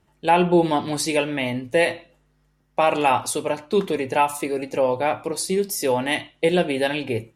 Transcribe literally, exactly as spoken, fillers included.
L'album, musicalmente, parla soprattutto di traffico di droga, prostituzione e la vita nel ghetto.